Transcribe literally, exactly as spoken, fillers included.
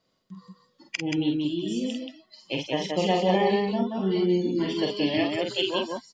Permitir, estás colaborando con nuestro primer objetivo,